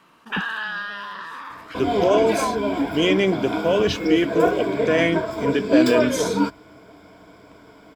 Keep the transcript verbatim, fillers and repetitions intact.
The Poles, meaning the Polish people, obtained independence.